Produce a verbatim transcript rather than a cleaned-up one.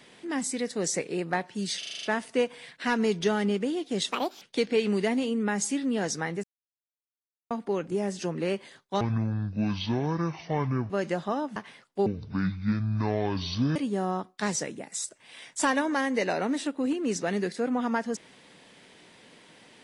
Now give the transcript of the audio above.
مسیر توسعه و پیشرفت همه جانبه کشور که پیمودن این مسیر نیازمند راهبردی از جمله قانونگذار خانواده‌ها و قوه ناظر یا قضایی است. سلام، من دلارام شکوهی، میزبان دکتر محمد حسین